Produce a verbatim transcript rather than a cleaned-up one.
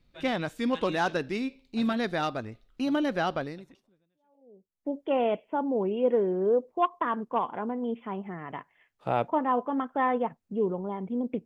כן, נשים אותו ליד עדי, אמא לב ואבא לי. אמא לב ואבא לי. ภูเก็ตสมุยหรือพวกตามเกาะแล้วมันมีชายหาดอ่ะ ครับ คนเราก็มักจะอยากอยู่โรงแรมที่มันติด